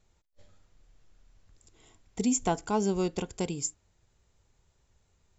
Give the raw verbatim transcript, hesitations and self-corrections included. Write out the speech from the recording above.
триста отказывают тракторист